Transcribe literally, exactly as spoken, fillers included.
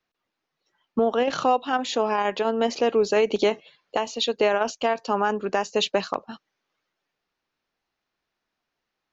موقع خواب هم شوهرجان مثل روزای دیگه دستشو دراز کرد تا من رو دستش بخوابم.